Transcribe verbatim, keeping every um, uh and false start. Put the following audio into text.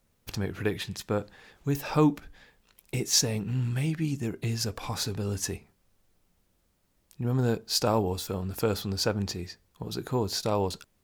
to make predictions, but with hope, it's saying mm, maybe there is a possibility. You remember the Star Wars film, the first one in the seventies? What was it called? Star Wars